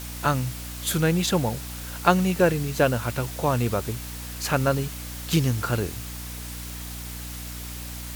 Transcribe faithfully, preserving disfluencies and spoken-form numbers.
आं सुनायनि समाव आंनि गारिनि जानो हाथाव खहानि बागै साननानै गिनो ओंखारो।